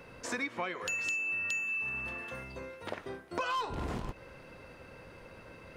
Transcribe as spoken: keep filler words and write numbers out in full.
City fireworks. Boom!